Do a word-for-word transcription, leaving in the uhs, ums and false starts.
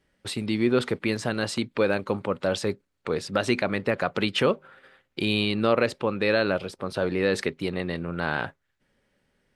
los individuos que piensan así puedan comportarse pues básicamente a capricho y no responder a las responsabilidades que tienen en una